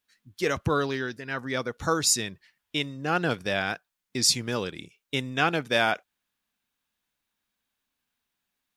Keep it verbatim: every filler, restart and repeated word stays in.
get up earlier than every other person. In none of that is humility. In none of that